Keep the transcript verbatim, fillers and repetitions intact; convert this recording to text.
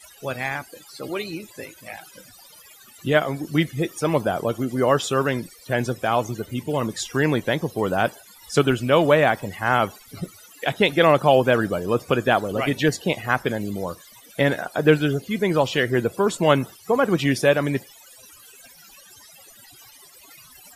what happened. So what do you think happened? Yeah, we've hit some of that. Like we, we are serving tens of thousands of people, and I'm extremely thankful for that. So there's no way I can have, I can't get on a call with everybody. Let's put it that way. Like right. It just can't happen anymore. And uh, there's, there's a few things I'll share here. The first one, going back to what you said, I mean, if,